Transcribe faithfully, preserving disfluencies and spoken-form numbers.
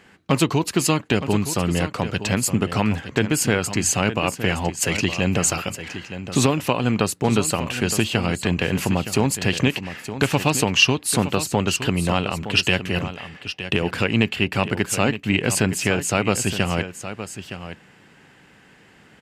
Also kurz gesagt, der Bund soll mehr Kompetenzen bekommen, denn bisher ist die Cyberabwehr hauptsächlich Ländersache. So sollen vor allem das Bundesamt für Sicherheit in der Informationstechnik, der Verfassungsschutz und das Bundeskriminalamt gestärkt werden. Der Ukraine-Krieg habe gezeigt, wie essentiell Cybersicherheit